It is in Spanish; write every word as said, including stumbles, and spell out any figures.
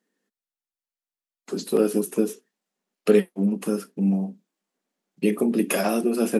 pues todas estas preguntas como bien complicadas, o sea, se